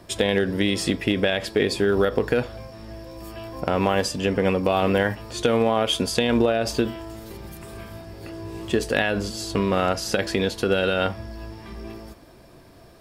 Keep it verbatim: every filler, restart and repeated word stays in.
Standard V C P backspacer replica, uh, minus the jimping on the bottom there. Stonewashed and sandblasted. Just adds some uh, sexiness to that uh,